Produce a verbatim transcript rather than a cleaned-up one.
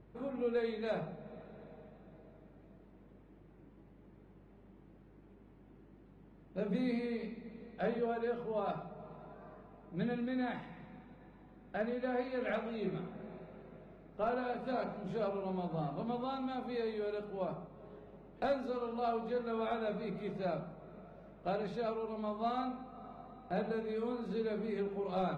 كل ليلة ففيه أيها الإخوة من المنح الإلهية العظيمة. قال أتاكم شهر رمضان. رمضان ما فيه أيها الإخوة أنزل الله جل وعلا فيه كتاب. قال شهر رمضان الذي أنزل فيه القرآن.